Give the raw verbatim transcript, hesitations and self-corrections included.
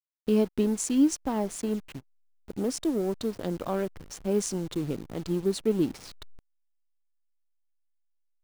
He had been seized by a sentry, but Mister Waters and Oricus hastened to him, and he was released.